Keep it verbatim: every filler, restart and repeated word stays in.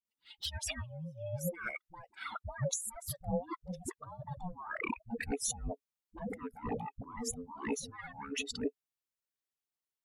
Here's how you use that. Like, we're obsessed with the left because all other line. Okay, so I'm going to find out why is the line so interesting.